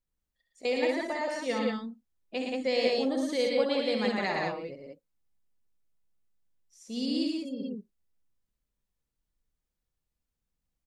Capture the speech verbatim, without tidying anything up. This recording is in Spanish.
Si hay una separación, este, uno se pone demacrado, ¿viste? Sí,